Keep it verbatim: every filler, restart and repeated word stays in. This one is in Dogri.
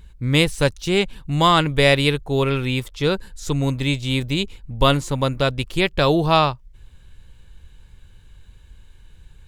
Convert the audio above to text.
में सच्चैं म्हान बैरियर कोरल रीफ च समुंदरी जीवन दी बन्न-सबन्नता दिक्खियै टऊ हा।